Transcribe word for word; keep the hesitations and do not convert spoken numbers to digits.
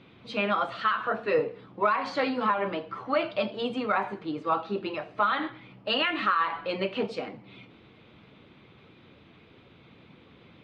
channel is Hot for Food, where I show you how to make quick and easy recipes while keeping it fun and hot in the kitchen.